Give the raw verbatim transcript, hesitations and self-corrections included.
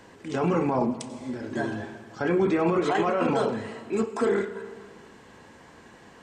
Ямар мал? Да. Халингуд ямар ямаран мал? Юкр